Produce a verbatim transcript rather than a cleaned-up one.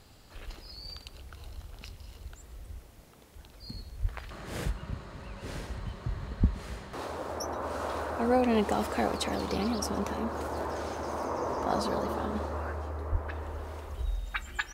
I rode in a golf cart with Charlie Daniels one time. That was really fun.